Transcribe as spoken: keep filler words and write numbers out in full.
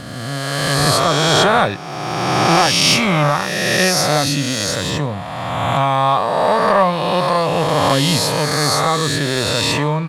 Sai. Civilización. País. Estado de civilización.